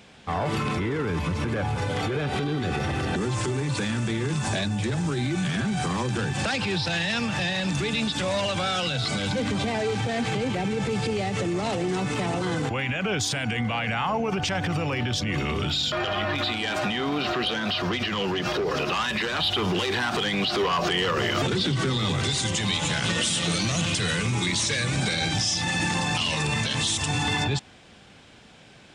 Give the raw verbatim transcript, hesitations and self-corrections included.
Now, here is Mister Defner. Good afternoon, everyone. Yours truly, Sam Beard, and Jim Reed, and Carl Gertz. Thank you, Sam, and greetings to all of our listeners. This is Harriet Presley, W P T F in Raleigh, North Carolina. Wayne Ennis standing by now with a check of the latest news. W P T F News presents Regional Report, a digest of late happenings throughout the area. This is Bill Ellis. This is Jimmy Caps. For the nocturne, we send as our best. This